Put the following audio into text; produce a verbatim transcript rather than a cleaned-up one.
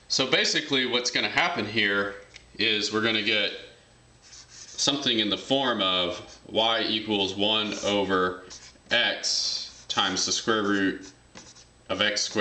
So basically what's going to happen here is we're going to get something in the form of y equals one over x times the square root of x squared